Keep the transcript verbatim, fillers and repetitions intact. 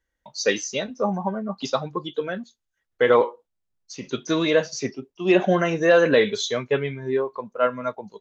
seiscientos más o menos, quizás un poquito menos, pero si tú tuvieras, si tú tuvieras una idea de la ilusión que a mí me dio comprarme una computadora